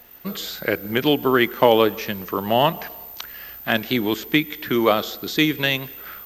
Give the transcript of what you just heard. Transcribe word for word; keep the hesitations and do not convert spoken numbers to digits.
at Middlebury College in Vermont, and he will speak to us this evening